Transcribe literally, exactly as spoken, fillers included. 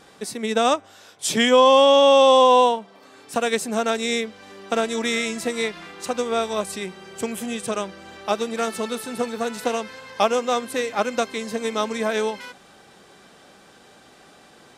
있습니다. 주여, 살아계신 하나님, 하나님 우리 인생의 사도바울과 같이 종순이처럼 아돈이란 서두슨 성교사님처럼 아름답게 인생을 마무리하여